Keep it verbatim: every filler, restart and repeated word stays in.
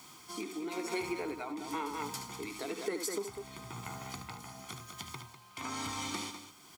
Y una vez ahí le damos a, a editar el texto.